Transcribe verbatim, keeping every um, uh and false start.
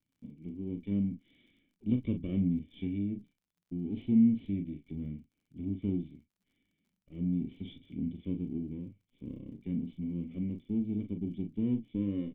اللي هو كان لقب عمي شهيد واسم سيدي كمان اللي هو فوزي. عمي استشهد في الانتفاضة الأولى فكان اسمه محمد فوزي لقب الجداد. ف